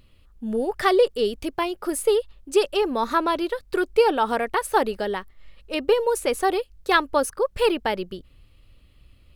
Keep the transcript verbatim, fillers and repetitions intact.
ମୁଁ ଖାଲି ଏଇଥିପାଇଁ ଖୁସି ଯେ ଏ ମହାମାରୀର ତୃତୀୟ ଲହରଟା ସରିଗଲା । ଏବେ ମୁଁ ଶେଷରେ କ୍ୟାମ୍ପସକୁ ଫେରିପାରିବି ।